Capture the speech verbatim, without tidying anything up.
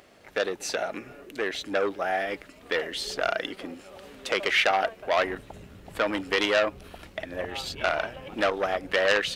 That it's um, there's no lag. There's uh, you can take a shot while you're filming video, and there's uh, no lag there.